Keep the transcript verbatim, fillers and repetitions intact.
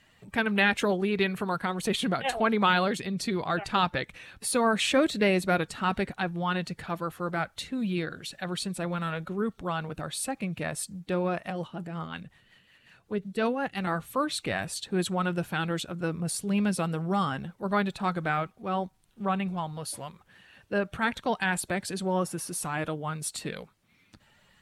kind of natural lead in from our conversation about yeah. twenty milers into our yeah. topic. So our show today is about a topic I've wanted to cover for about two years, ever since I went on a group run with our second guest, Doa El-Hagan. With Doa and our first guest, who is one of the founders of the Muslimas on the Run, we're going to talk about, well, running while Muslim, the practical aspects as well as the societal ones too.